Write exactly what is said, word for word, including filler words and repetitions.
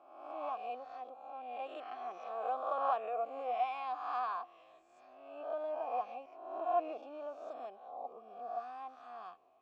อยากให้ลูกค้าทุกคนได้กินอาหารเช้าเริ่มต้นวันด้วยรสมือแม่ค่ะใช่ก็เลยแบบอยากให้ทุกคนอยู่ที่นี่รู้สึกเหมือนอบอุ่นอยู่บ้านค่ะ